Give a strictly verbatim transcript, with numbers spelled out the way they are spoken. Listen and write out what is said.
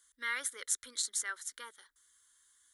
Mary's lips pinched themselves together.